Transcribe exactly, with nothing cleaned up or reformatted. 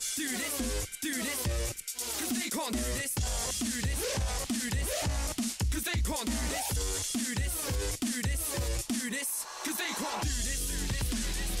Do this, do this, cause they can't do this. Do this, do this, cause they can't do this. Do this, do this, do this, cause they can't do this.